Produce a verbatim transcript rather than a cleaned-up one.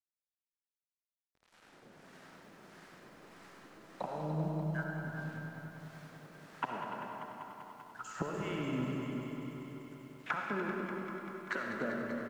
哦，哦，所以它是整个